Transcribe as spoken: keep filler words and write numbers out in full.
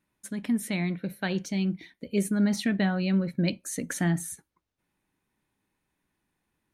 concerned with fighting the Islamist rebellion with mixed success.